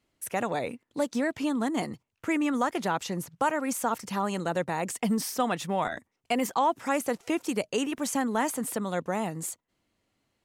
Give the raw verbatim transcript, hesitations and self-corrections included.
getaway, like European linen, premium luggage options, buttery soft Italian leather bags, and so much more. And is all priced at fifty to eighty percent less than similar brands.